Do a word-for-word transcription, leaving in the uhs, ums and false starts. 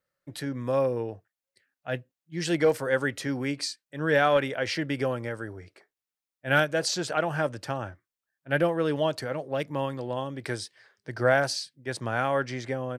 To mow, I usually go for every two weeks. In reality, I should be going every week. And I that's just I don't have the time. And I don't really want to. I don't like mowing the lawn because the grass gets my allergies going.